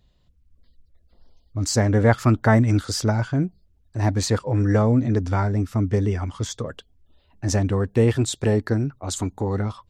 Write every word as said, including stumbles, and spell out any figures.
Want ze zijn de weg van Kain ingeslagen en hebben zich om loon in de dwaling van Biliam gestort en zijn door het tegenspreken als van Korach